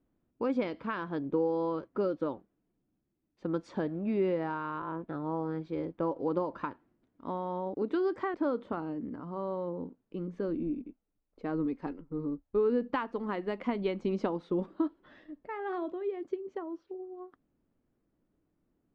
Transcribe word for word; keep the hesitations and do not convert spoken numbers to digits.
我以前看很多各种什么陈月啊，然后那些都我都有看。哦，我就是看特传，然后银色玉，其他都没看了。呵呵，我是大中还在看言情小说，看了好多言情小说啊。